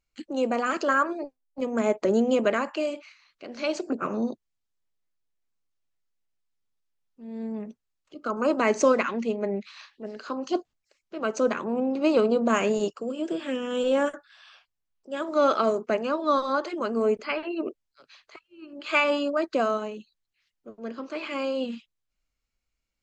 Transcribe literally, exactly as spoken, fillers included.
Thích nghe ballad lắm, nhưng mà tự nhiên nghe bài đó cái cảm thấy xúc động. Ừm, chứ còn mấy bài sôi động thì mình mình không thích. Mấy bài sôi động ví dụ như bài gì của Hiếu thứ hai á, ngáo ngơ, ờ bài ngáo ngơ á, thấy mọi người thấy thấy hay quá trời, mình không thấy hay.